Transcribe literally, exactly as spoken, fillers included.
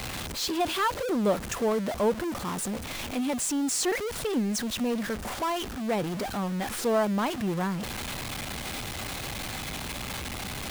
She had happened to look toward the open closet and had seen certain things which made her quite ready to own that Flora might be right.